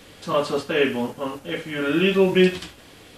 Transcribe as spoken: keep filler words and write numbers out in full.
not so stable. And if you a little bit